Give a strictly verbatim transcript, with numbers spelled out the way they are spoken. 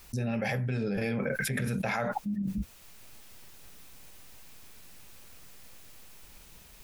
زي انا بحب فكره التحكم.